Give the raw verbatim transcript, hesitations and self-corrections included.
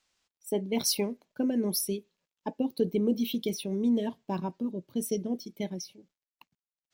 Cette version, comme annoncé, apporte des modifications mineures par rapport aux précédentes itérations.